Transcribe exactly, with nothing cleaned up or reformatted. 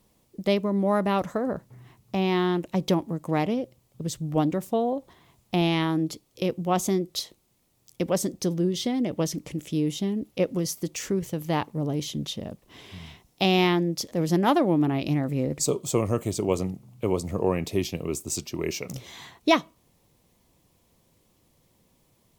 they were more about her. And I don't regret it. It was wonderful. And it wasn't, it wasn't delusion. It wasn't confusion. It was the truth of that relationship. Mm. And there was another woman I interviewed. So, so in her case, it wasn't, it wasn't her orientation. It was the situation. Yeah.